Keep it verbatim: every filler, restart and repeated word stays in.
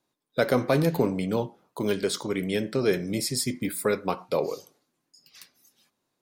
La campaña culminó con el descubrimiento de Mississippi Fred McDowell.